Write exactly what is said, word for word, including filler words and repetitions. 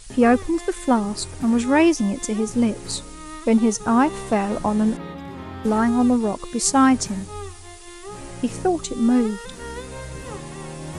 He opened the flask and was raising it to his lips, when his eye fell on an lying on the rock beside him. He thought it moved.